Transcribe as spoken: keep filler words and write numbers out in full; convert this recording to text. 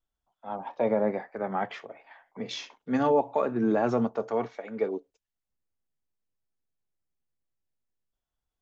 أنا محتاج أراجع كده معاك شوية. ماشي، مين هو القائد اللي هزم التتار في عين جالوت؟